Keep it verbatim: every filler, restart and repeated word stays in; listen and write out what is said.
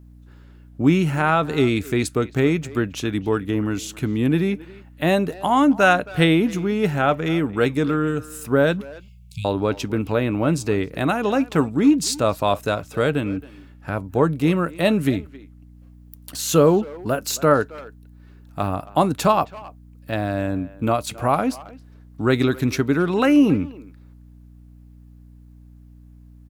We have a Facebook page, Bridge City Board Gamers Community, and on that page we have a regular thread called What You've Been Playing Wednesday, and I like to read stuff off that thread and have board gamer envy. So let's start. Uh, on the top, and not surprised, regular contributor Lane.